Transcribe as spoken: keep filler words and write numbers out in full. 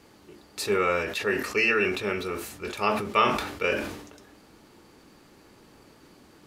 to uh, it's very clear in terms of the type of bump, but